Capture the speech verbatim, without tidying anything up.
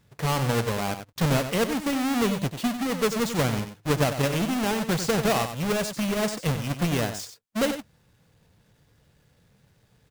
Com Mobile app. Turn out everything you need to keep your business running with up to eighty-nine percent off U S P S and U P S. Make